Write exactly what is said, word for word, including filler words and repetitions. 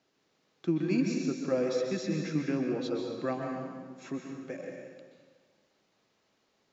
To Lee's surprise, his intruder was a brown fruit bat.